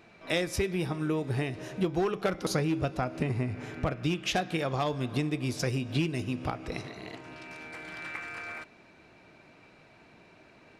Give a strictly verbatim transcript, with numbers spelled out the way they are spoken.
ऐसे भी हम लोग हैं जो बोलकर तो सही बताते हैं पर दीक्षा के अभाव में जिंदगी सही जी नहीं पाते हैं।